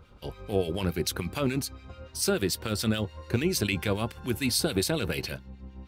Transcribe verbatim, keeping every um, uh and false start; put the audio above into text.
or one of its components, service personnel can easily go up with the service elevator.